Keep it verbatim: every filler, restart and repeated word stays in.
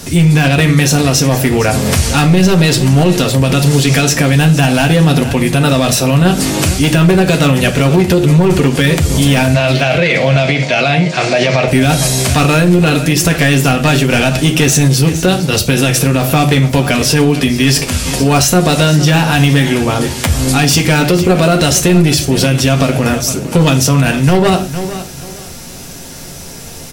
indagarem més en la seva figura. A més a més, moltes novetats musicals que venen de l'àrea metropolitana de Barcelona i també de Catalunya, però avui tot molt proper, i en el darrer Ona V I P de l'any, amb Laia Partida, parlarem d'un artista que és del Baix Llobregat i que, sens dubte, després d'extreure fa ben poc el seu últim disc, ho està patant ja a nivell global. Així que, tots preparat, estem disposats ja per començar una nova